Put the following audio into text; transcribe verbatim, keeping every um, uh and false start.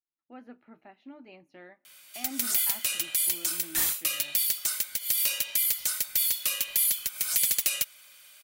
was a professional dancer and an acting school administrator.